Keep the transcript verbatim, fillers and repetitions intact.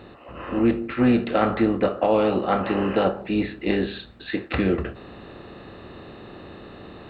retreat until the oil, until the peace is secured.